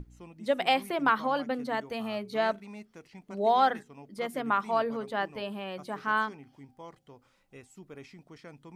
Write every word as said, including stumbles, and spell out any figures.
Sono जब ऐसे diffesuti in माहौल formaggio बन di जाते हैं, leopardo e a जब rimetterci in war particolare sono जैसे proprio le prime माहौल हो paraculori जाते हैं, जहाँ associazioni il cui importo eh, supera i cinquecento